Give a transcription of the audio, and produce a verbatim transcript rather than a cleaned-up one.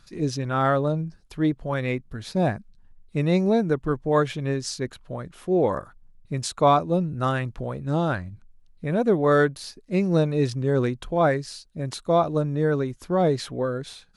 is in Ireland three point eight percent. In England, the proportion is six point four. In Scotland, nine point nine. In other words, England is nearly twice and Scotland nearly thrice worse